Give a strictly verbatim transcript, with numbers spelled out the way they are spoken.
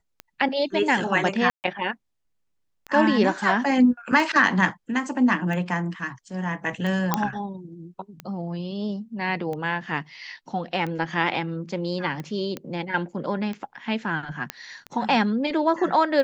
อันนี้เป็นลิสต์เอาหนังของประเทศไว้เลยค่ะไหนคะอ่าเกาหลีเหรน่าอคะจะเป็นไม่ค่ะหนักน่าจะเป็นหนังอเมริกันค่ะเจอราร์ดบัตเลอร์อ๋อค่ะโอ้ยน่าดูมากค่ะของแอมนะคะแอมจะมีหนังที่แนะนำคุณโอ้นให้ฟให้ฟังค่ะของแอมไม่รู้ว่าคุณโอ้นดู